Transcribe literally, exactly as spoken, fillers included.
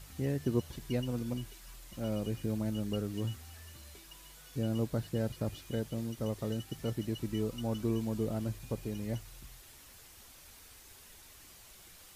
Ya cukup sekian teman-teman uh, review mainan baru gue. Jangan lupa share, subscribe teman-teman kalau kalian suka video-video modul-modul aneh seperti ini ya.